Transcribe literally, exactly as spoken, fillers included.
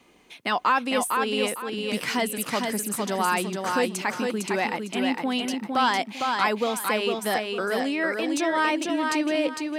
Now, obviously, now, obviously because it's called Christmas in July, you could technically do it at any point, but I will say the earlier in July that you do it,